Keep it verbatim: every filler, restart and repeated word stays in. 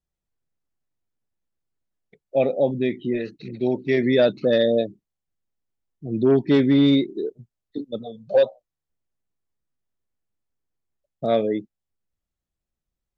और अब देखिए, दो के भी आता है। दो के भी मतलब बहुत। हाँ भाई।